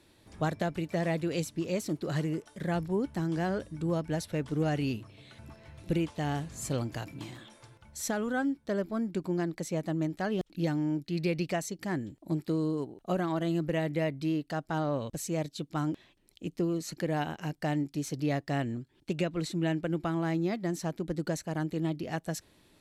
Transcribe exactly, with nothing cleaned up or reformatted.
Warta Berita Radio S B S untuk hari Rabu tanggal dua belas Februari. Berita selengkapnya. Saluran telepon dukungan kesehatan mental yang, yang didedikasikan untuk orang-orang yang berada di kapal pesiar Jepang itu segera akan disediakan. tiga puluh sembilan penumpang lainnya dan satu petugas karantina di atas